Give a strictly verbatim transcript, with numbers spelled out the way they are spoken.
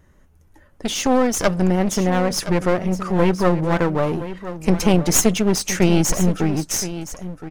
The shores of the Manzanares River and Culebro waterway contain deciduous trees and reeds.